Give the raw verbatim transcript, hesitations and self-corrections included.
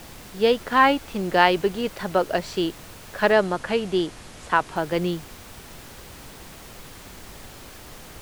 ꯌꯩꯈꯥꯏ ꯊꯤꯟꯒꯥꯏꯕꯒꯤ ꯊꯕꯛ ꯑꯁꯤ ꯈꯔ ꯃꯈꯩꯗꯤ ꯁꯥꯐꯒꯅꯤ꯫